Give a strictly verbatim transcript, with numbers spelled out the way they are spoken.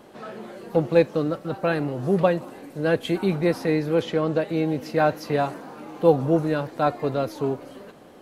kompletno napravimo bubanj, znači i gdje se izvrši onda i inicijacija tog bubnja, tako da su